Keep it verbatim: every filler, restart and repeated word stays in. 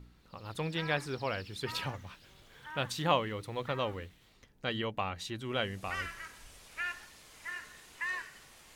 好，那中间应该是后来去睡觉了吧？那七号有从头看到尾，那也有把协助赖云把